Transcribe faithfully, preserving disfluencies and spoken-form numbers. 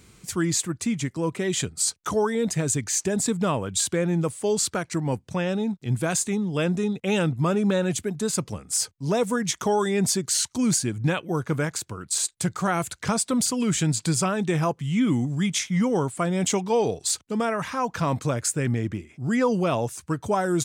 Three strategic locations. Corient has extensive knowledge spanning the full spectrum of planning, investing, lending, and money management disciplines. Leverage Corient's exclusive network of experts to craft custom solutions designed to help you reach your financial goals, no matter how complex they may be. Real wealth requires